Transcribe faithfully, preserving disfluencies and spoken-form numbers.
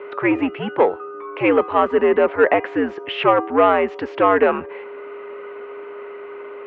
crazy people. Kayla posited of her ex's sharp rise to stardom.